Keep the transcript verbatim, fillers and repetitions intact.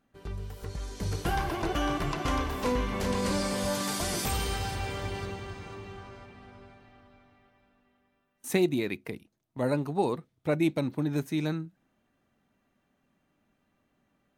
செய்தி அறிக்கை வழங்குவோர் பிரதீபன் புனிதசீலன்.